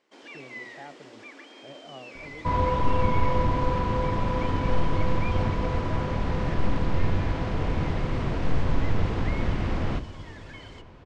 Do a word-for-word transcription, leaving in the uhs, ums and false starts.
you know, what's happening. Uh, and